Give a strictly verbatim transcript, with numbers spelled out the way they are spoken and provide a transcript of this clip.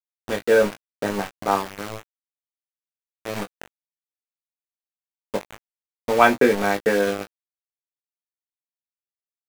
เหมือนเดิมแต่หนักเบาแล้วบางวันตื่นมาเจอ